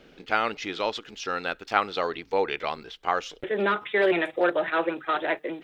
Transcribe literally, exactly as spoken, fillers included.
in town, and she is also concerned that the town has already voted on this parcel. This is not purely an affordable housing project, and